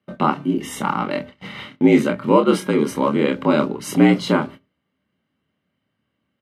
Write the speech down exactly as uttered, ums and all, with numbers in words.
pa i Save. Nizak vodostaj uslovio je pojavu smeća